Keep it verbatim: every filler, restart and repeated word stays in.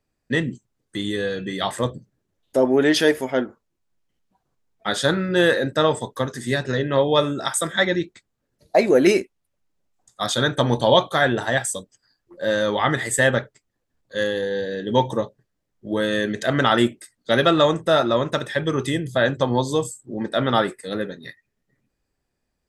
نني بي... بيعفرطني. طب وليه شايفه حلو؟ عشان انت لو فكرت فيها هتلاقي ان هو الاحسن حاجه ليك. ايوه ليه؟ عشان انت متوقع اللي هيحصل، آه، وعامل حسابك آه، لبكره، ومتأمن عليك غالبا. لو انت لو انت بتحب الروتين فانت موظف ومتأمن عليك غالبا يعني.